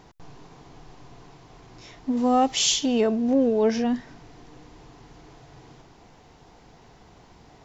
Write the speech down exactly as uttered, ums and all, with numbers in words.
вообще боже